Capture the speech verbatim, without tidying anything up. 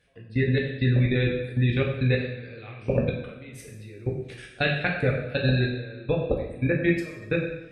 ديال ديال الوداد اللي جا العرجون بالقميص ديالو. هاد حتى هاد البوطري لا بيتردد